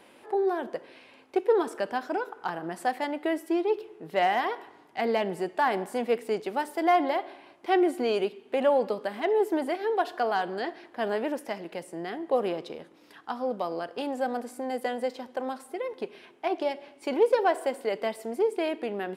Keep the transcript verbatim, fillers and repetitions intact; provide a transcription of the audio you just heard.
bunlardır. Tibbi maska taxırıq, ara məsafəni gözləyirik və əllərimizi daim dezinfeksiya edici vasitələrlə təmizləyirik. Belə olduqda həm özümüzü, həm başqalarını koronavirus təhlükəsindən qoruyacağıq. Ağıllı balalar, eyni zamanda sizin nəzərinizə çatdırmaq istəyirəm ki, əgər televiziya vasitəsilə dərsimizi izləyə bilməmişsiniz,